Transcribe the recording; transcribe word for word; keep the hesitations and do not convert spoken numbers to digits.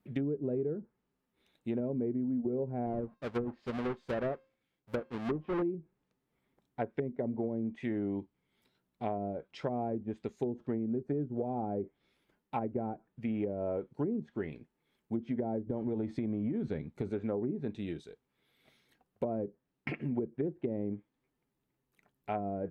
do it later. You know, maybe we will have a very similar setup, but initially, I think I'm going to uh, try just a full screen. This is why I got the uh, green screen, which you guys don't really see me using because there's no reason to use it. But with this game, uh,